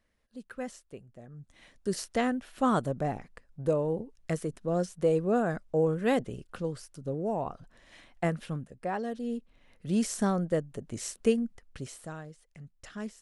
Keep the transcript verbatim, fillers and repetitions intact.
requesting them to stand farther back, though, as it was, they were already close to the wall, and from the gallery resounded the distinct, precise, and